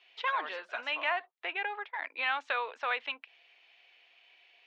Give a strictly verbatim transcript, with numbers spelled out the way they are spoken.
challenges and they get they get overturned, you know? So so I think